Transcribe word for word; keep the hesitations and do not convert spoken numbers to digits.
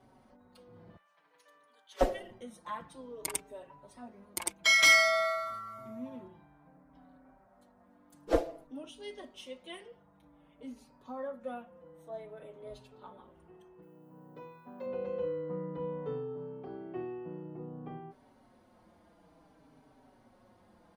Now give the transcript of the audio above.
The chicken is absolutely good. Let's have another one. Mmm. Mostly the chicken is part of the flavor in this palau.